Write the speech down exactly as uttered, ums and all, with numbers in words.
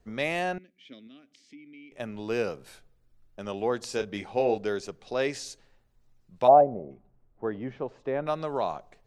man shall not see me and live. And the Lord said, behold, there is a place by me where you shall stand on the rock.